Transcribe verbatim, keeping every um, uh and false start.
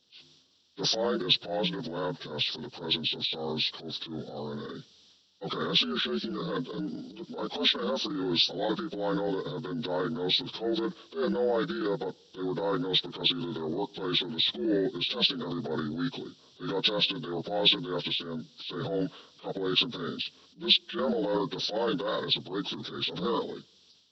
Defined as positive lab tests for the presence of SARS CoV two R N A. Okay, I see you're shaking your head, and my question I have for you is, a lot of people I know that have been diagnosed with COVID, they had no idea, but they were diagnosed because either their workplace or the school is testing everybody weekly. They got tested, they were positive, they have to stay, stay home, a couple aches and pains. This general letter defined that as a breakthrough case, apparently.